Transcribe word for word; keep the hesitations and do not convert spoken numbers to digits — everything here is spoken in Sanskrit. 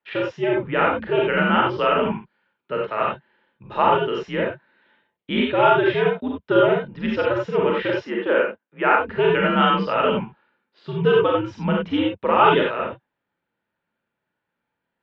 शस्य व्याघ्रगणनानुसारं तथा भारतस्य एकादश उत्तर द्विसहस्रवर्षस्य च व्याघ्रगणनानुसारं सुन्दरबन्स् मध्ये प्रायः